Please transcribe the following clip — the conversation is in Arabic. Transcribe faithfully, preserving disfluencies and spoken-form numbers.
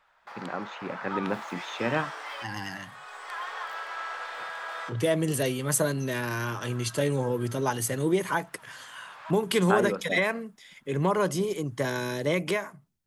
إن أمشي أكلم نفسي في الشارع. آه. وتعمل زي مثلا آه، اينشتاين وهو بيطلع لسانه وبيضحك. ممكن هو ده أيوه صح. الكلام. المرة دي انت راجع